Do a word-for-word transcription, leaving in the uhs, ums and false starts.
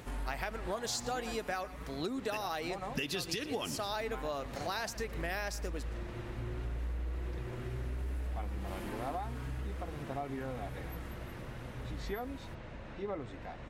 I haven't run a study about blue dye. They just did one. Inside of a plastic mask that was. Presentarà el vídeo davant i presentarà el vídeo de darrere. Posicions i velocitat.